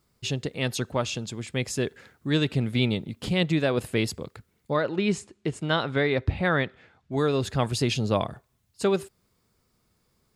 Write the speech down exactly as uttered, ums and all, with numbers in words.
to answer questions, which makes it really convenient. You can't do that with Facebook, or at least it's not very apparent where those conversations are. So with